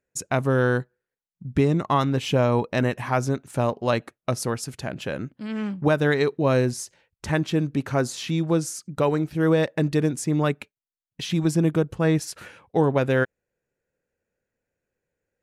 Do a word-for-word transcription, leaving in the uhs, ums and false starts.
ever been on the show and it hasn't felt like a source of tension. Mm. Whether it was tension because she was going through it and didn't seem like she was in a good place, or whether